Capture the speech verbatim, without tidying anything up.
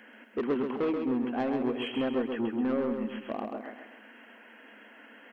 It was a poignant anguish never to have known his father.